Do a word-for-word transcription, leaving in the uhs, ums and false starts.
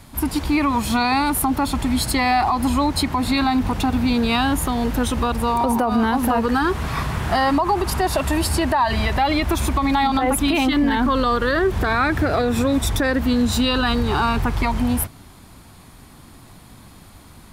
Cyciki róży są też oczywiście od żółci po zieleń, po czerwienie, są też bardzo ozdobne. ozdobne. Tak. Mogą być też oczywiście dalie. Dalie też przypominają nam takie jesienne kolory, tak? Żółć, czerwień, zieleń, takie ogniste.